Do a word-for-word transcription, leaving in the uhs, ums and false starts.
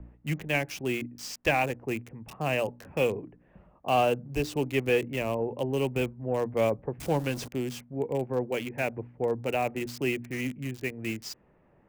you can actually statically compile code. Uh, this will give it, you know, a little bit more of a performance boost w over what you had before, but obviously if you're using these